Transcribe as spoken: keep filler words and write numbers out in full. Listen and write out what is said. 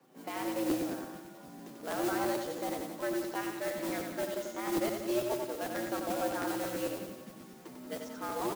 Vanity mirror. Low mileage is an important factor in your purchase, and this vehicle delivers a low odometer reading. This calm,